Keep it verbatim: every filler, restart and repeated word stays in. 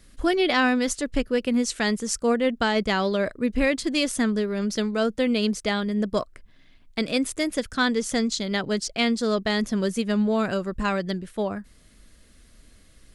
Appointed hour, Mister Pickwick and his friends, escorted by a Dowler, repaired to the assembly rooms and wrote their names down in the book, an instance of condescension at which Angelo Bantam was even more overpowered than before.